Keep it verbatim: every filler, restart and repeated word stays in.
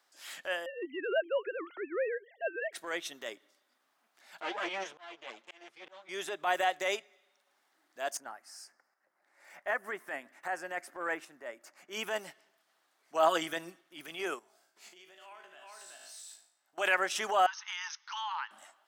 Uh, expiration date. I, I use my date. And if you don't use it by that date, that's nice. Everything has an expiration date. Even, well, even, even you. Even Artemis. Artemis. Whatever she was is gone.